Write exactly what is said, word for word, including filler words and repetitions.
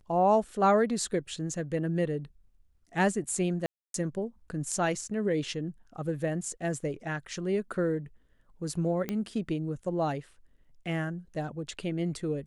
All flower descriptions have been omitted, as it seemed that simple, concise narration of events as they actually occurred was more in keeping with the life and that which came into it.